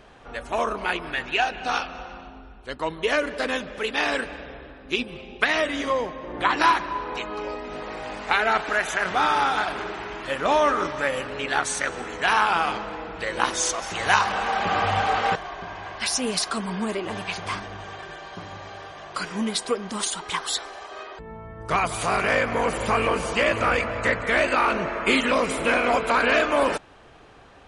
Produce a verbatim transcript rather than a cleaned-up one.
de forma inmediata, se convierte en el primer imperio galáctico para preservar el orden y la seguridad de la sociedad. Así es como muere la libertad. Con un estruendoso aplauso. Cazaremos a los Jedi que quedan y los derrotaremos.